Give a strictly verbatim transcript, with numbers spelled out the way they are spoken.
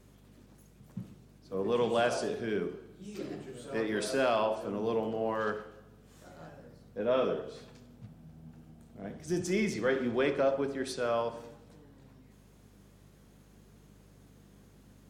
So a little less at who? You. At yourself, and a little more at others. Right? Because it's easy, right? You wake up with yourself.